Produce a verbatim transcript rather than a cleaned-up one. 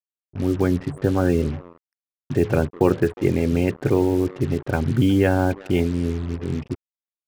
muy buen sistema de, de transportes. Tiene metro, tiene tranvía, tiene